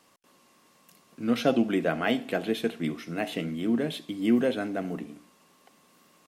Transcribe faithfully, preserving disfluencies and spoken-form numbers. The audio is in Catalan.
No s'ha d'oblidar mai que els éssers vius naixen lliures i lliures han de morir.